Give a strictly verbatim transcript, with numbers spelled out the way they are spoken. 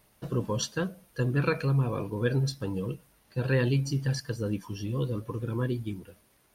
Aquesta proposta també reclamava al govern espanyol que realitzi tasques de difusió del programari lliure.